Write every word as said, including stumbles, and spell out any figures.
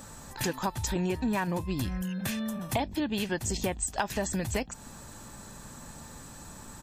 Precock trainierten Janobi. Appleby wird sich jetzt auf das mit sechs